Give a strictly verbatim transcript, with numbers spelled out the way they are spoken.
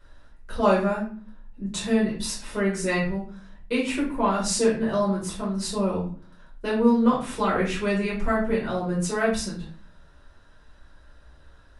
clover, and turnips, for example, each require certain elements from the soil. They will not flourish where the appropriate elements are absent.